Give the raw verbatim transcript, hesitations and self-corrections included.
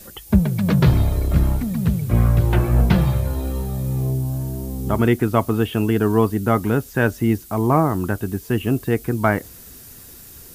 Dominica's opposition leader Rosie Douglas says he is alarmed at the decision taken by